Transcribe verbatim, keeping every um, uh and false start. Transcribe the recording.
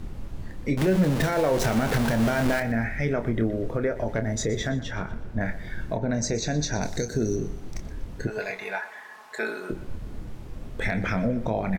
อีกเรื่องหนึ่งถ้าเราสามารถทำกันบ้านได้นะให้เราไปดูเขาเรียก organization chart นะ organization chart ก็คือคืออะไรดีล่ะคือแผนผังองค์กร